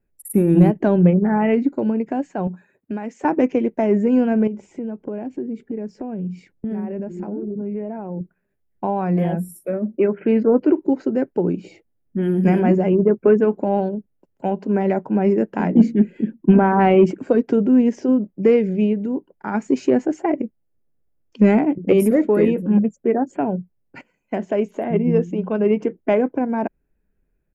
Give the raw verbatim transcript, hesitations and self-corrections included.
Sim. Né, também na área de comunicação. Mas sabe aquele pezinho na medicina por essas inspirações? Na área da saúde Uhum. no geral? Olha, Nossa. eu fiz outro curso depois, né? Mas Uhum. aí depois eu con- conto melhor com mais detalhes. Mas foi tudo isso devido a assistir essa série, né? Com Ele foi certeza. uma inspiração. Essas séries, assim, Uhum. quando a gente pega pra